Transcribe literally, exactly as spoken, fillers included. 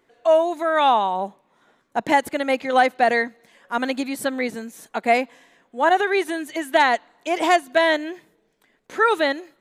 Overall, a pet's going to make your life better. I'm going to give you some reasons, okay? One of the reasons is that it has been proven